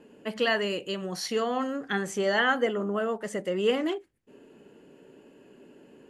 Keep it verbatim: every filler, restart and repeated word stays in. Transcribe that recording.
Mezcla de emoción, ansiedad de lo nuevo que se te viene.